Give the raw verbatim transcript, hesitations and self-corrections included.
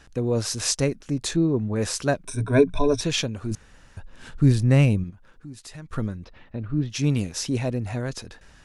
There was the stately tomb where slept the great politician whose, whose name, whose temperament, and whose genius he had inherited.